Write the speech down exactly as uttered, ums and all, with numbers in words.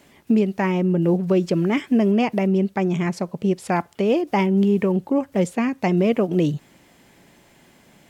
មានតែមនុស្សវ័យចំណាស់និងអ្នកដែលមានបញ្ហាសុខភាពស្រាប់ទេដែលងាយរងគ្រោះដោយសារតែមេរោគនេះ